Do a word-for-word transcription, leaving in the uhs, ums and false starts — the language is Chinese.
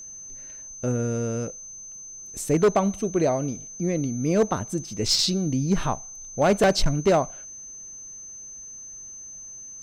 呃，谁都帮助不了你，因为你没有把自己的心理好。我一直在强调，